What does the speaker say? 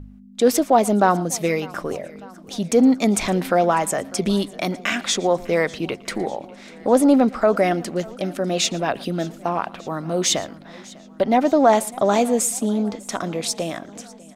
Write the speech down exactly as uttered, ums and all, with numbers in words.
Joseph Weizenbaum was very clear. He didn't intend for ELIZA to be an actual therapeutic tool. It wasn't even programmed with information about human thought or emotion. But nevertheless, ELIZA seemed to understand.